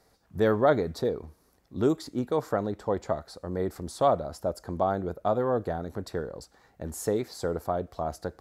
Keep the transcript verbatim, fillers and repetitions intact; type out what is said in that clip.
They're rugged too. Luke's eco-friendly toy trucks are made from sawdust that's combined with other organic materials and safe certified plastic